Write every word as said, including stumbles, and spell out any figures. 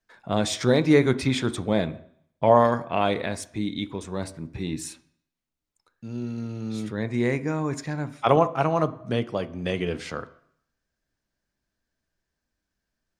Uh, Strand Diego t-shirts when? R I S P equals rest in peace. Mm, Strand Diego, it's kind of. I don't want. I don't want to make like negative shirt.